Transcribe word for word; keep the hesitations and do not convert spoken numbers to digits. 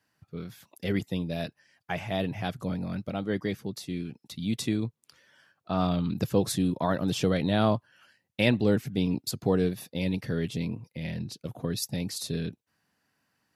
of everything that I had and have going on. But I'm very grateful to to you two, um, the folks who aren't on the show right now, and Blurred for being supportive and encouraging. And of course, thanks to